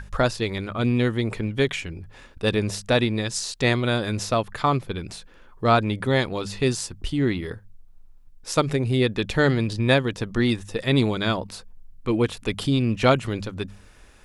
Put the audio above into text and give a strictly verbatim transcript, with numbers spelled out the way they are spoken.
pressing and unnerving conviction that in steadiness, stamina, and self-confidence, Rodney Grant was his superior, something he had determined never to breathe to anyone else, but which the keen judgment of the